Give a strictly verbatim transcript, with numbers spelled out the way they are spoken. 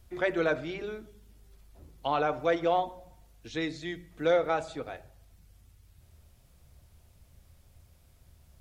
Près de la ville, en la voyant, Jésus pleura sur elle.